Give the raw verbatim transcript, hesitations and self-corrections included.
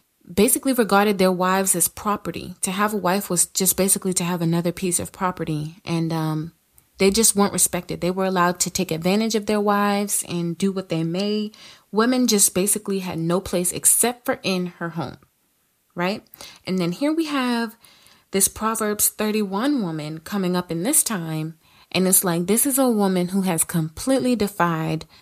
basically regarded their wives as property. To have a wife was just basically to have another piece of property. And um, they just weren't respected. They were allowed to take advantage of their wives and do what they may. Women just basically had no place except for in her home, right? And then here we have this Proverbs thirty-one woman coming up in this time. And it's like, this is a woman who has completely defied